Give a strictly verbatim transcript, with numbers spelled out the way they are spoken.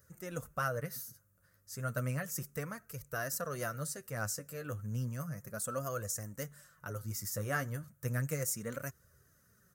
de los padres, sino también al sistema que está desarrollándose, que hace que los niños, en este caso los adolescentes, a los dieciséis años, tengan que decir el resto.